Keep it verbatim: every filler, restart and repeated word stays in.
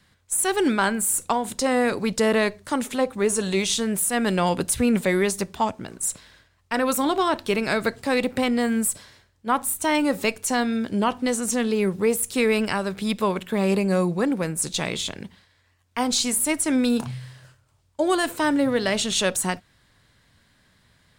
Seven months after we did a conflict resolution seminar between various departments, and it was all about getting over codependence, not staying a victim, not necessarily rescuing other people, but creating a win-win situation. And she said to me, all her family relationships had